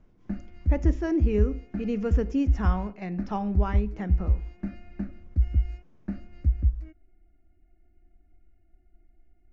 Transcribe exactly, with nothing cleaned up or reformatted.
Paterson Hill, University Town and Tong Whye Temple.